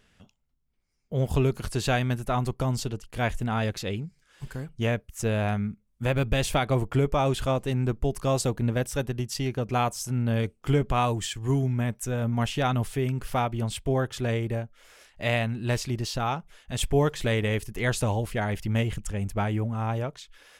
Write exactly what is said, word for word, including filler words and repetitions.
ongelukkig te zijn met het aantal kansen dat hij krijgt in Ajax één. Okay. Je hebt, um, we hebben best vaak over Clubhouse gehad in de podcast, ook in de wedstrijdeditie. Ik had laatst een uh, Clubhouse room met uh, Marciano Vink, Fabian Sporksleden en Leslie de Sa. En Sporksleden heeft het eerste halfjaar heeft hij meegetraind bij Jong Ajax.